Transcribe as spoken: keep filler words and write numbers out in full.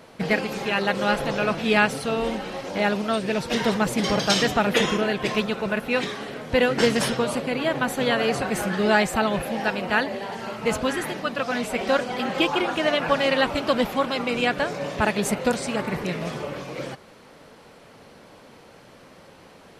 La inteligencia artificial, las nuevas tecnologías son eh, algunos de los puntos más importantes para el futuro del pequeño comercio, pero desde su consejería, más allá de eso, que sin duda es algo fundamental, después de este encuentro con el sector, ¿en qué creen que deben poner el acento de forma inmediata para que el sector siga creciendo?